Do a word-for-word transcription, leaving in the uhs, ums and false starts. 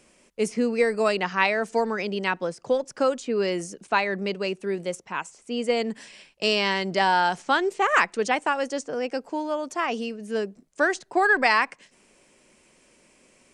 is who we are going to hire. Former Indianapolis Colts coach who was fired midway through this past season. And uh, fun fact, which I thought was just like a cool little tie, he was the first quarterback